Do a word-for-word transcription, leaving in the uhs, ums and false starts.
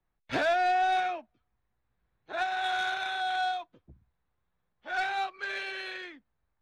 Help! Help! Help me!